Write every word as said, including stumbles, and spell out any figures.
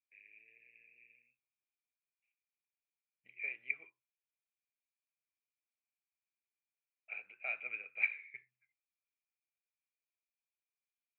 えー、にえ、日本、あ、d あ、ダメだった。